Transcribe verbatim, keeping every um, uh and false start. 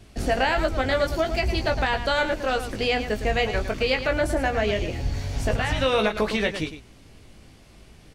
Cerramos, ponemos full quesito para todos nuestros clientes que vengan, porque ya conocen la mayoría. Cerramos. Ha sido la acogida aquí.